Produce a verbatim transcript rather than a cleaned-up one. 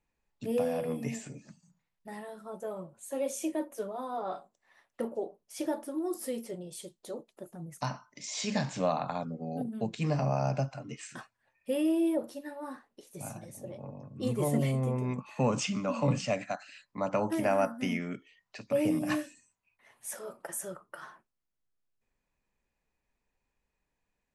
いっぱいあるんでええ、す。なるほど。それしがつは、どこ？ し 月もスイスに出張だったんですか？あ、しがつは、あの、うんうん。沖縄だったんです。あ、へえ、沖縄。いいですあね、それ。の、日いいですね、って言って本た。法人のうんうん。本社が、またはい沖縄ってはいはい。いう、ちょっと変な。ええ、そうかそうか。